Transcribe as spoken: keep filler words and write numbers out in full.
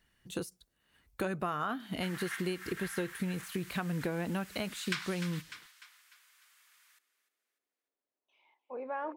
just go by and just let episode twenty-three come and go and not actually bring... Oui, ben,